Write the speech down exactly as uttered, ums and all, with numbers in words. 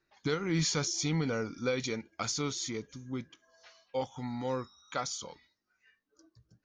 There is a similar legend associated with Ogmore Castle.